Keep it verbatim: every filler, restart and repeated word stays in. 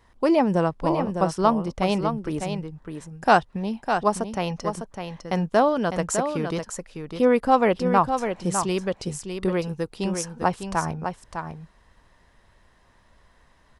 William de la Pole William was long Pole detained, was long in, prison. detained in prison. Courtenay, Courtenay was, attainted, was attainted, and though not, and executed, though not executed, he recovered he not recovered his, not liberty his liberty during the king's during the lifetime. King's lifetime.